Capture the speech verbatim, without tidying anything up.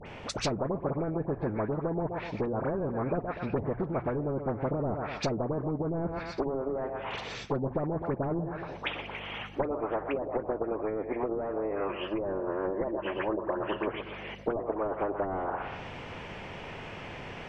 Salvador Fernández es el mayordomo de la Real Hermandad de Jesús Nazareno de Ponferrada. Salvador, muy buenas. Buenos días. ¿Cómo estamos? ¿Qué tal? Bueno, pues aquí a cuenta de lo que decimos ya de los días de llamas, bueno, para nosotros, con la Semana Santa